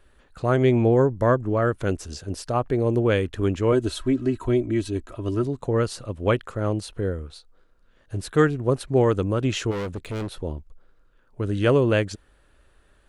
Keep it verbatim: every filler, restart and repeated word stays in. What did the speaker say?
climbing more barbed wire fences and stopping on the way to enjoy the sweetly quaint music of a little chorus of white-crowned sparrows, and skirted once more the muddy shore of the cane swamp, where the yellow legs